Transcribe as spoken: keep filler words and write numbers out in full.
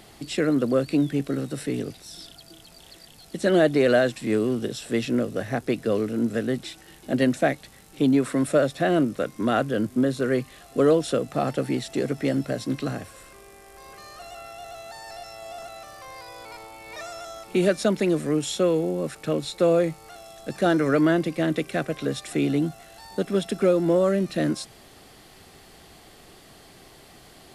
Nature and the working people of the fields. It's an idealized view, this vision of the happy golden village, and in fact, he knew from first hand that mud and misery were also part of East European peasant life. He had something of Rousseau, of Tolstoy, a kind of romantic anti-capitalist feeling that was to grow more intense